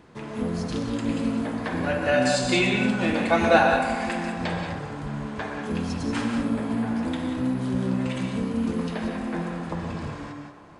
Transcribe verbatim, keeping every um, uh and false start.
Let that stew and come back.